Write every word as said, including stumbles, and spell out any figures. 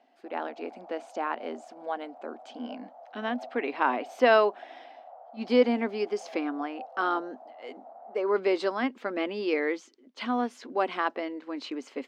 food allergy. I think the stat is one in thirteen. Oh, that's pretty high. So you did interview this family. Um, they were vigilant for many years. Tell us what happened when she was fifteen.